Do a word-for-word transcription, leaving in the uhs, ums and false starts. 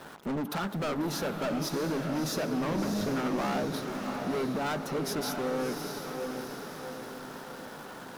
And we've talked about reset buttons here. There's reset moments in our lives where God takes us there